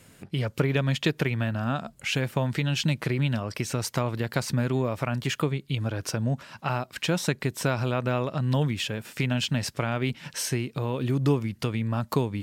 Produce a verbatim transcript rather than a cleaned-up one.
Ja pridám ešte tri mená. Šéfom finančnej kriminálky sa stal vďaka Smeru a Františkovi Imrecemu a v čase, keď sa hľadal nový šéf finančnej správy, si o Ľudovítovi Makovi